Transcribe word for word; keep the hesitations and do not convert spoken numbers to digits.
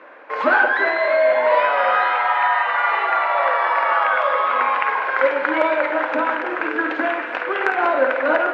Jesse! If you had a good time, this is your chance. Scream it out. Let us